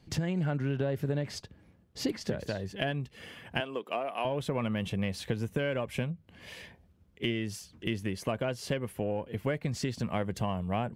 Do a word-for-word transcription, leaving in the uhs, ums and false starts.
eighteen hundred a day for the next six days. Six days. And and look, I, I also want to mention this, because the third option is is this. Like I said before, if we're consistent over time, right?